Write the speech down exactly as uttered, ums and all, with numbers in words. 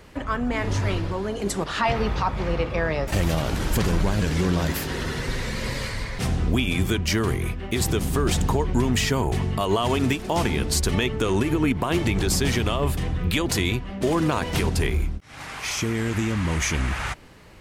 An unmanned train rolling into a highly populated area. Hang on for the ride of your life. We, the Jury, is the first courtroom show allowing the audience to make the legally binding decision of guilty or not guilty. Share the emotion.